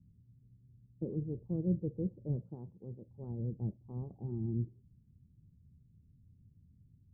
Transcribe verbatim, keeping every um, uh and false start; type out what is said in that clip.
It was reported that this aircraft was acquired by Paul Allen.